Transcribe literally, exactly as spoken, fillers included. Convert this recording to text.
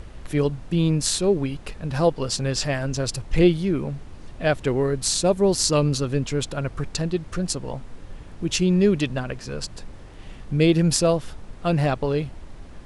Field being so weak and helpless in his hands as to pay you, afterwards, several sums of interest on a pretended principal, which he knew did not exist, made himself, unhappily,